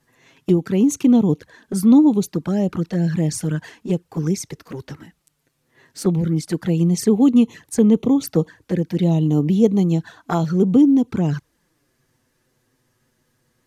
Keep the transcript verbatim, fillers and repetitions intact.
І український народ знову виступає проти агресора, як колись під Крутами. Соборність України сьогодні – це не просто територіальне об'єднання, а глибинне прагнення